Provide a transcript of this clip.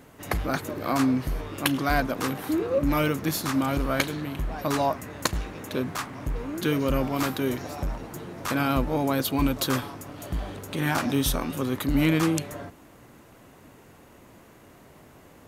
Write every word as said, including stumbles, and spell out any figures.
Like, I'm, I'm glad that we've motiv this has motivated me a lot to do what I want to do. You know, I've always wanted to get out and do something for the community.